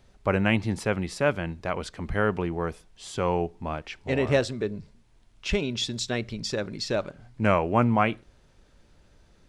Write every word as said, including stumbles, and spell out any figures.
But in nineteen seventy-seven, that was comparably worth so much more. And it hasn't been changed since nineteen seventy-seven. No, one might